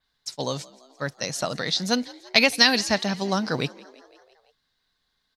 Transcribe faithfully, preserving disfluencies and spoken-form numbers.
It's full of birthday celebrations, and I guess now we just have to have a longer week.